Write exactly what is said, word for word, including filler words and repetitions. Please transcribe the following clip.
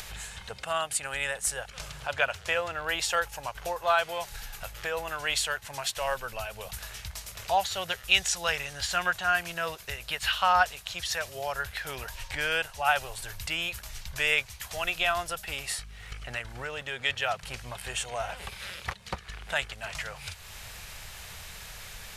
the pumps, you know, any of that stuff. I've got a fill and a recirc for my port live well, a fill and a recirc for my starboard live well. Also, they're insulated. In the summertime, you know, it gets hot, it keeps that water cooler. Good live wells. They're deep, big, twenty gallons a piece, and they really do a good job keeping my fish alive. Thank you, Nitro.